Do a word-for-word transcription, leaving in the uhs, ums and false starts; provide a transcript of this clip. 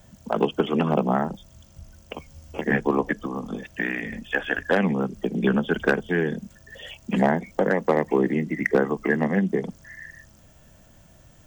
a dos personas armadas, por lo que tú, este, se acercaron, tendrían a acercarse más para, para poder identificarlo plenamente.